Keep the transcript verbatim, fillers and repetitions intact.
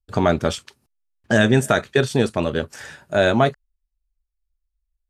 komentarz. Więc tak, pierwszy news, panowie. Mike